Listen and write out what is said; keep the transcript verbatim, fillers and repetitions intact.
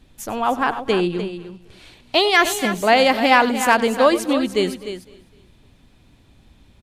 São ao rateio. Em assembleia realizada em dois mil e dezoito.